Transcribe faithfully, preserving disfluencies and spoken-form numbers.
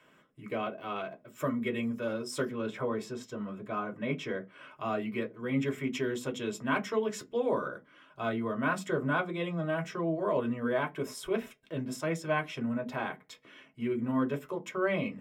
You got, uh, from getting the circulatory system of the god of nature, uh, you get ranger features such as Natural Explorer. Uh, you are master of navigating the natural world, and you react with swift and decisive action when attacked. You ignore difficult terrain.